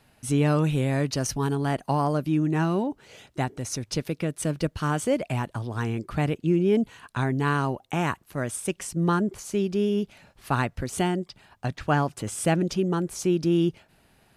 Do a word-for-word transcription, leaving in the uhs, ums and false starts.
Zio here. Just want to let all of you know that the certificates of deposit at Alliant Credit Union are now at, for a six-month C D, five percent, a twelve to seventeen-month C D,